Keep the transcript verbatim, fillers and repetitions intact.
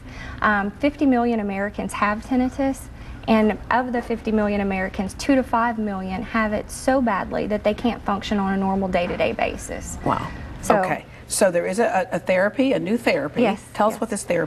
Um, fifty million Americans have tinnitus, and of the fifty million Americans, two to five million have it so badly that they can't function on a normal day-to-day basis. Wow. So, okay. So there is a, a therapy, a new therapy. Yes. Tell us yes. what this therapy